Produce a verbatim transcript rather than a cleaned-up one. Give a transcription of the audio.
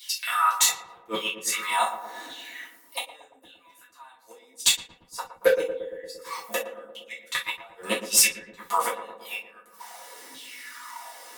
uh, to female. And these at times leads to some behaviors that are believed to be either necessary to prevent